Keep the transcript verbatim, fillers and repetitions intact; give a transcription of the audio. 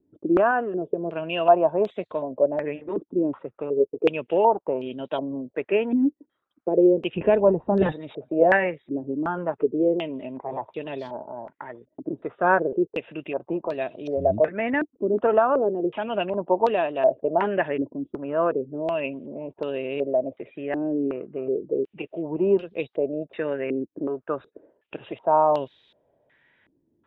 industrial, nos hemos reunido varias veces con, con agroindustrias este, de pequeño porte y no tan pequeñas, para identificar cuáles son las necesidades, las demandas que tienen en relación a, la, a, a procesar este fruto hortícola y de la colmena. Por otro lado, analizando también un poco la, las demandas de los consumidores, ¿no? En esto de la necesidad de, de, de, de cubrir este nicho de productos procesados